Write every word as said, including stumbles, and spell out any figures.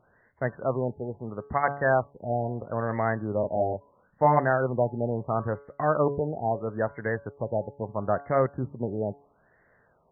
Thanks everyone for listening to the podcast, and I want to remind you that all fall narrative and documentary contests are open as of yesterday, so check out the full fun dot co to submit your